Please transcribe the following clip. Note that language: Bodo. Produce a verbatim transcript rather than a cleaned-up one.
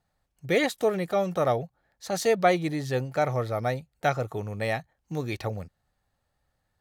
बे स्ट'रनि काउन्टाराव सासे बायगिरिजों गारहरजानाय दाखोरखौ नुनाया मुगैथावमोन!